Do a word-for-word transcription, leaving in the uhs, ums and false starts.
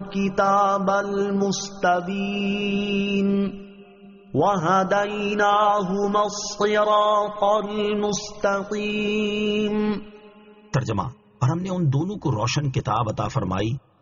الكتاب المستبين وهديناهما الصراط المستقيم। तर्जमा, और हमने उन दोनों को रोशन किताब अता फरमाई